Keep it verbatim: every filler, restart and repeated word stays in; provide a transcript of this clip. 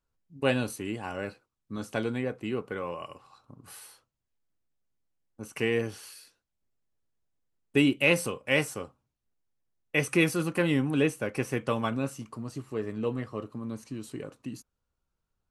Bueno, sí, a ver, no está lo negativo, pero uf, es que es... Sí, eso, eso. Es que eso es lo que a mí me molesta, que se toman así como si fuesen lo mejor, como no es que yo soy artista.